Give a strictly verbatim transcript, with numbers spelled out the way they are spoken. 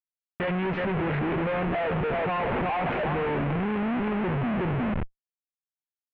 Can you see the vision at the top possible?